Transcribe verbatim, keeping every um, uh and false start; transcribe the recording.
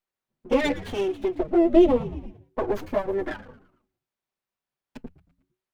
Derek changed into Blue Beetle, but was killed in the battle.